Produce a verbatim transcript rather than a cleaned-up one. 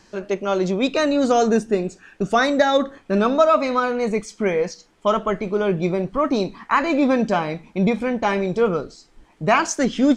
technology, we can use all these things to find out the number of mRNAs expressed for a particular given protein at a given time in different time intervals. That's the huge